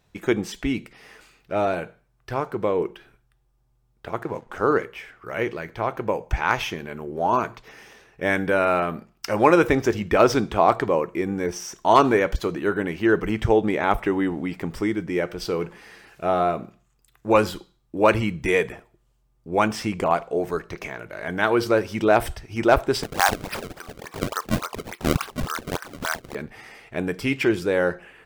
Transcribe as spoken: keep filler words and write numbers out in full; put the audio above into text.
he couldn't speak. Uh, talk about talk about courage, right? Like talk about passion and want. And um, and one of the things that he doesn't talk about in this on the episode that you're going to hear, but he told me after we we completed the episode, um, was what he did once he got over to Canada, and that was that he left he left this and and the teachers there